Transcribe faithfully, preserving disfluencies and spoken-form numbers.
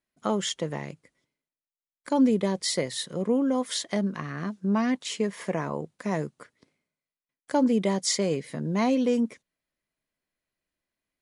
Oosterwijk. Kandidaat zes, Roelofs M A, Maartje Vrouw, Kuik. Kandidaat zeven, Meilink